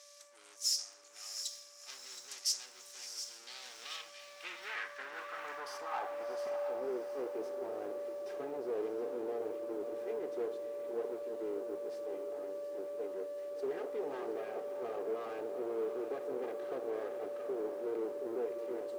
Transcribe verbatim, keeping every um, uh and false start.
with some knowledge. All those licks and everything is no love. But yeah, they work on the slide. You just have to really focus on translating what we learned through the fingertips to what we can do with the stick on the finger. So to help you along that uh, line, we're, we're definitely going to cover a, a cool little lick here. It's